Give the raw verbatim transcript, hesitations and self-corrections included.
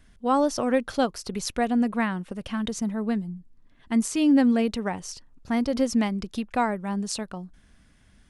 Wallace ordered cloaks to be spread on the ground for the Countess and her women, and seeing them laid to rest, planted his men to keep guard round the circle.